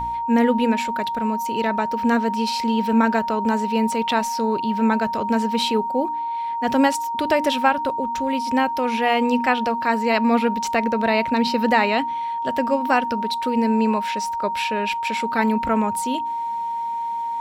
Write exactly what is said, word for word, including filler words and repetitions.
My lubimy szukać promocji i rabatów, nawet jeśli wymaga to od nas więcej czasu i wymaga to od nas wysiłku. Natomiast tutaj też warto uczulić na to, że nie każda okazja może być tak dobra, jak nam się wydaje. Dlatego warto być czujnym mimo wszystko przy, przy szukaniu promocji.